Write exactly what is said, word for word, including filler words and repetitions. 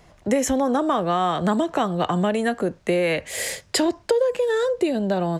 でその生が生感があまりなくって、ちょっとだけなんて言うんだろ